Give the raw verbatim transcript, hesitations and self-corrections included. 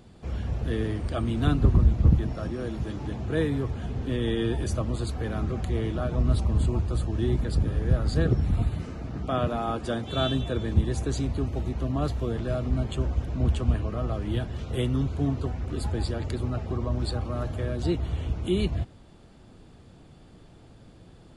Eh, caminando con el propietario del, del, del predio, eh, estamos esperando que él haga unas consultas jurídicas que debe hacer para ya entrar a intervenir este sitio un poquito más, poderle dar un ancho mucho mejor a la vía en un punto especial que es una curva muy cerrada que hay allí. Y